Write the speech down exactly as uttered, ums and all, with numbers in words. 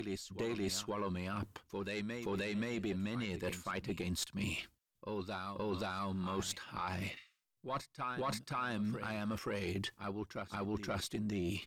daily swallow me up, for they may, for they may be many that fight against me. O thou, O thou Most High, what time, what time I am afraid, I will trust, I will trust in thee.